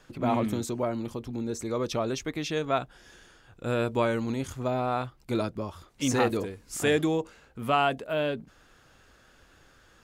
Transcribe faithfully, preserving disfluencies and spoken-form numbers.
که به هر حال تونسته بایر مونیخ تو بوندسلیگا به چالش بکشه و بایر مونیخ و گلادباخ این سه دو سه دو و